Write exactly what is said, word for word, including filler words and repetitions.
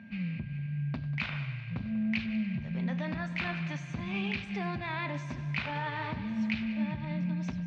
There'll be nothing else left to say. Still not a surprise. surprise, no surprise.